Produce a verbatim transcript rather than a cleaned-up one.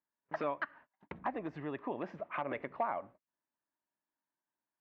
So I think this is really cool. This is how to make a cloud.